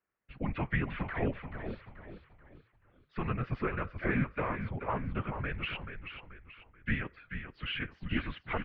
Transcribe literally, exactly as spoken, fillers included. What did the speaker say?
unter Wert verkaufen ist, sondern es ist ein Appell dazu, andere Menschen Wert, Wert zu schätzen. Jesus packt